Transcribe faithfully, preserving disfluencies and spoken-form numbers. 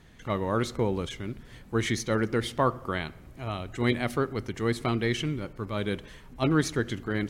Chicago Artists Coalition, where she started their SPARK grant, a joint effort with the Joyce Foundation that provided unrestricted grants